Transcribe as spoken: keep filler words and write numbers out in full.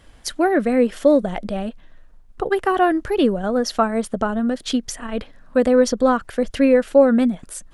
It's were very full that day, but we got on pretty well as far as the bottom of Cheapside, where there was a block for three or four minutes.